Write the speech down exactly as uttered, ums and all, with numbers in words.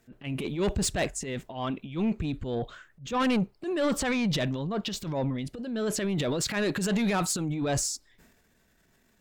and get your perspective on young people joining the military in general, not just the Royal Marines, but the military in general. It's kind of because I do have some U S